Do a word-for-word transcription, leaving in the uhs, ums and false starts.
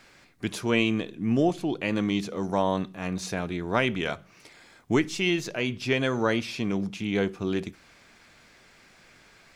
between mortal enemies Iran and Saudi Arabia, which is a generational geopolitical